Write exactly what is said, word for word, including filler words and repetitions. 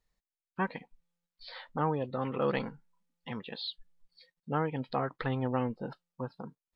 Okay, now we are done loading images. Now we can start playing around with them.